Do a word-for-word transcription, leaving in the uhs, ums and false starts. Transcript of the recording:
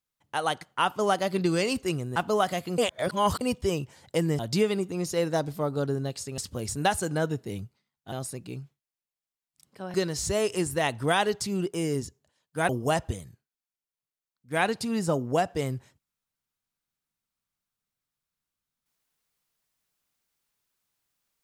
I like, I feel like I can do anything in this. I feel like I can do anything. And then, uh, do you have anything to say to that before I go to the next thing? This place. And that's another thing I was thinking. Go ahead. I'm going to say is that gratitude is a weapon. Gratitude is a weapon.